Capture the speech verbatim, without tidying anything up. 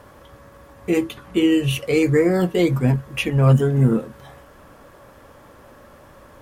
It is a rare vagrant to northern Europe.